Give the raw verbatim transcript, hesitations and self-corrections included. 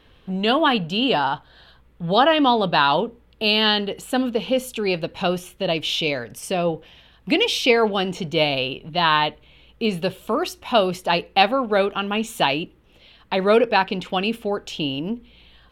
no idea what I'm all about and some of the history of the posts that I've shared. So I'm going to share one today that is the first post I ever wrote on my site. I wrote it back in twenty fourteen.